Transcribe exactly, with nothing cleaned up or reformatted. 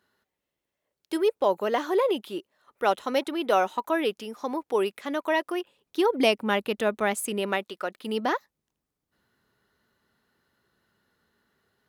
তুমি পগলা হ'লা নেকি? প্ৰথমে তুমি দৰ্শকৰ ৰেটিংসমূহ পৰীক্ষা নকৰাকৈ কিয় ব্লেক মাৰ্কেটৰ পৰা চিনেমাৰ টিকট কিনিবা?